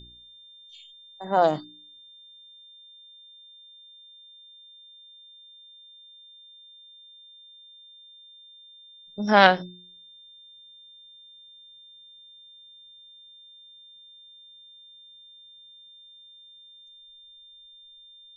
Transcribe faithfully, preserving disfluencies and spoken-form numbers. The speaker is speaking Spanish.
Ajá. Ajá.